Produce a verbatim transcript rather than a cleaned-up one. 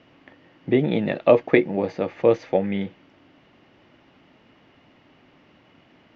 being in an earthquake was a first for me